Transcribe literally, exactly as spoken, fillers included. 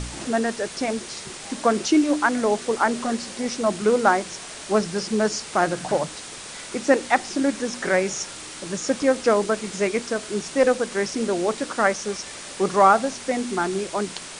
minute attempt to continue unlawful, unconstitutional blue lights was dismissed by the court. It's an absolute disgrace that the City of Joburg executive, instead of addressing the water crisis, would rather spend money on